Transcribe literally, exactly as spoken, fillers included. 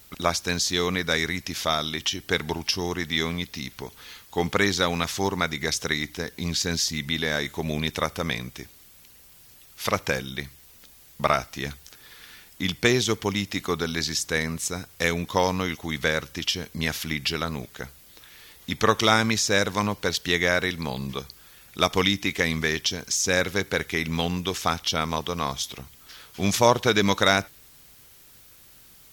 l'astensione dai riti fallici per bruciori di ogni tipo, compresa una forma di gastrite insensibile ai comuni trattamenti. Fratelli, Bratia, il peso politico dell'esistenza è un cono il cui vertice mi affligge la nuca. I proclami servono per spiegare il mondo, la politica invece serve perché il mondo faccia a modo nostro. Un forte democratico